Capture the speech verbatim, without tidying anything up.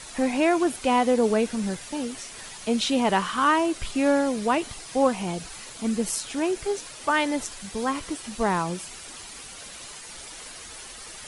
Her hair was gathered away from her face, and she had a high, pure, white forehead and the straightest, finest, blackest brows.